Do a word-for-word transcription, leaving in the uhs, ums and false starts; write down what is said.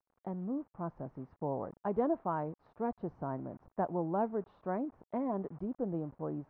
and move processes forward. Identify stretch assignments that will leverage strengths and deepen the employee's